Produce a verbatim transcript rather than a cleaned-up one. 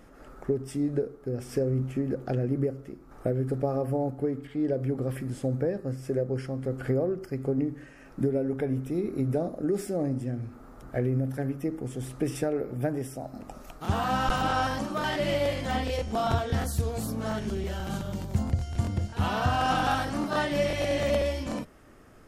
Clotilde de la servitude à la liberté. Elle avait auparavant coécrit la biographie de son père, un célèbre chanteur créole très connu de la localité et dans l'océan Indien. Elle est notre invitée pour ce spécial vingt décembre.